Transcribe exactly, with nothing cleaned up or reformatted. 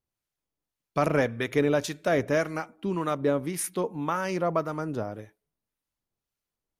Parrebbe che nella città eterna tu non abbia visto mai roba da mangiare.